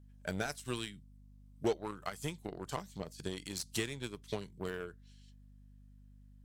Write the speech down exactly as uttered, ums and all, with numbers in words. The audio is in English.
And that's really what we're, I think what we're talking about today is getting to the point where